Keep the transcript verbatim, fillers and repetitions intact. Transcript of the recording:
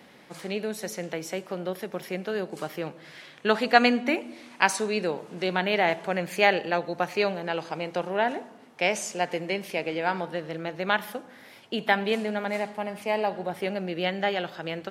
Hemos tenido un sesenta y seis coma doce por ciento de ocupación. Lógicamente, ha subido de manera exponencial la ocupación en alojamientos rurales, que es la tendencia que llevamos desde el mes de marzo, y también de una manera exponencial la ocupación en vivienda y alojamientos